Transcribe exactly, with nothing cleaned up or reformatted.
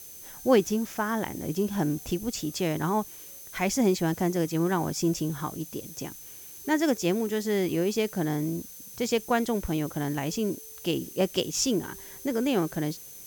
我已经发懒了，已经很提不起劲儿，然后还是很喜欢看这个节目，让我心情好一点这样。那这个节目就是有一些可能这些观众朋友可能来信给呃给信啊，那个内容可能